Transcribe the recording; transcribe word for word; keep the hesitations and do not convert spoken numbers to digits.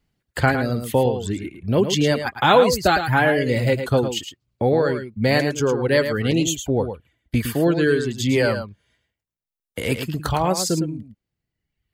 kind of unfolds. No G M. I always thought hiring a head coach or a manager or whatever in any sport before there is a G M, it can cause some